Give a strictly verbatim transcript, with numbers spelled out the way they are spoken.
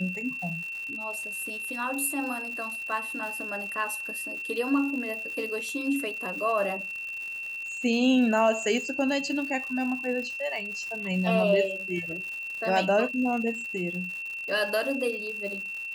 Não tem como. Nossa, assim, final de semana, então, se passa final de semana em casa, fica assim, queria uma comida com aquele gostinho de feito agora. Sim, nossa, isso quando a gente não quer comer uma coisa diferente também, né? Uma É, besteira. Eu também. adoro comer uma besteira. Eu adoro delivery.